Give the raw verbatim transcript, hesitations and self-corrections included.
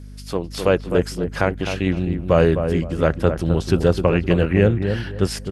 zum zweiten Wechsel krankgeschrieben, weil sie gesagt hat, du musst jetzt erstmal regenerieren. Das